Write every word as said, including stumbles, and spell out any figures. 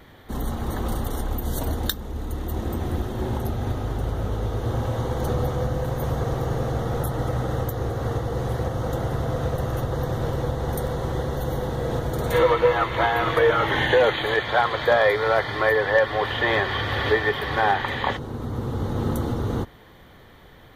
Damn time to be on construction this time of day. Look like it made it have more sense. Do this at night.